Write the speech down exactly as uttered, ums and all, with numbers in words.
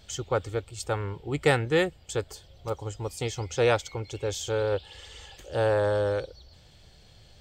przykład w jakieś tam weekendy przed jakąś mocniejszą przejażdżką, czy też e,